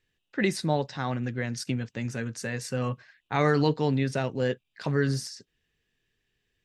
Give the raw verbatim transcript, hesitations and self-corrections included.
pretty small town in the grand scheme of things, I would say. So our local news outlet covers